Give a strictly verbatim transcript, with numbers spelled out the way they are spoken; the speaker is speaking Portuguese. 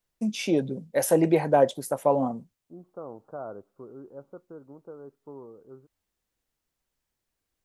sentido, essa liberdade que você está falando? Então, cara, tipo, eu, essa pergunta é, tipo, eu